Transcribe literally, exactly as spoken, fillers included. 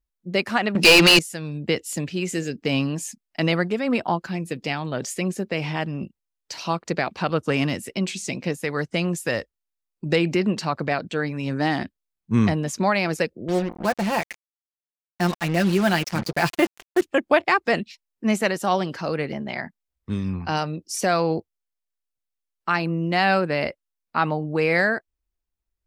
they kind of gave me some bits and pieces of things, and they were giving me all kinds of downloads, things that they hadn't talked about publicly. And it's interesting because they were things that they didn't talk about during the event. Mm. And this morning I was like, well, what the heck? Um, I know you and I talked about it. What happened? And they said it's all encoded in there. Mm. Um, so I know that I'm aware